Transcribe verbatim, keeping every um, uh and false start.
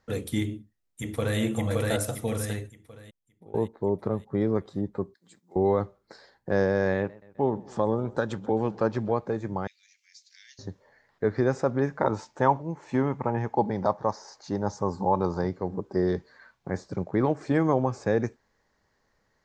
por aqui e por aí, como é que tá essa força aí? Pô, tô tranquilo aqui, tô de boa. É, pô, falando em tá de boa, vou tá de boa até demais. Eu queria saber, cara, se tem algum filme pra me recomendar pra assistir nessas horas aí que eu vou ter mais tranquilo? Um filme ou uma série?